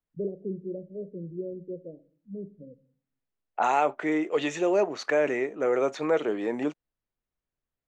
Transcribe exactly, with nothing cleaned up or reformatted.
de la cultura afrodescendiente, o sea, muy chévere. Ah, ok. Oye, sí la voy a buscar, ¿eh? La verdad suena re bien. Y